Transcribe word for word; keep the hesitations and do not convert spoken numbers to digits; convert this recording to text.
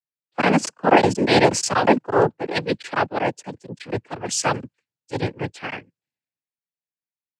It's crazy that a solid group that every traveler attempting to recover some didn't return.